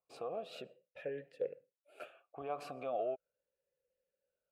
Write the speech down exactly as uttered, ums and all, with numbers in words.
십팔 절 구약 성경 오